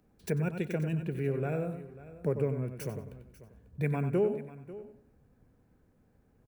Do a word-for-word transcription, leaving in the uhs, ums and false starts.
sistemáticamente violada por Donald Trump. Demandó